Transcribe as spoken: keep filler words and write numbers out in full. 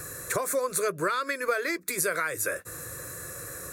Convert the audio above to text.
Ich hoffe, unsere Brahmin überlebt diese Reise.